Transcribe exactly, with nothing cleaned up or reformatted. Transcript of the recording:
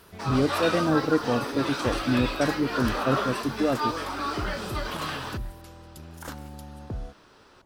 Bihotzaren aurreko aurpegiko miokardioko infarto akutua du.